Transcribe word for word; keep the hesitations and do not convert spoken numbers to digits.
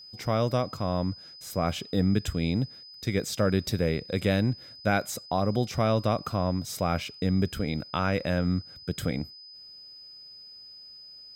audibletrial.com slash in between to get started today. Again, that's audibletrial.com slash in between. I am between.